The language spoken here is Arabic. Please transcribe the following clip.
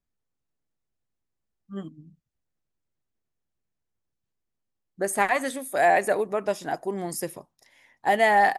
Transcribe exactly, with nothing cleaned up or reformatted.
مم. بس عايزه اشوف، عايزه اقول برضه عشان اكون منصفه. انا